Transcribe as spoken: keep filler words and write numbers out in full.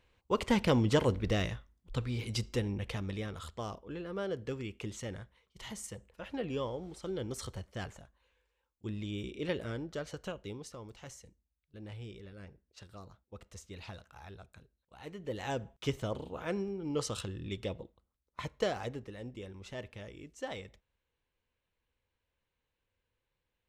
وقتها كان مجرد بداية، وطبيعي جدا انه كان مليان اخطاء، وللامانة الدوري كل سنة يتحسن. فاحنا اليوم وصلنا النسخة الثالثة، واللي الى الان جالسة تعطي مستوى متحسن، لانها هي الى الان شغالة وقت تسجيل الحلقة على الاقل. وعدد الالعاب كثر عن النسخ اللي قبل، حتى عدد الاندية المشاركة يتزايد.